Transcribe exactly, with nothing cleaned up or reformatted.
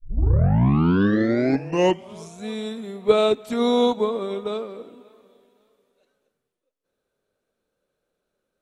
نفسي بتوب